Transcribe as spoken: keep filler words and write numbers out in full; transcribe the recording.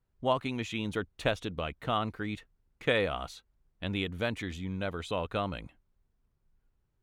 Walking machines are tested by concrete, chaos, and the adventures you never saw coming.